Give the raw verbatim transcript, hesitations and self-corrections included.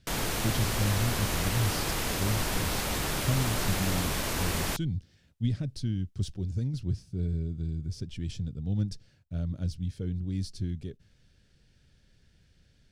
which is going to happen for the next coming to be uh, soon. We had to postpone things with the, the, the situation at the moment um, as we found ways to get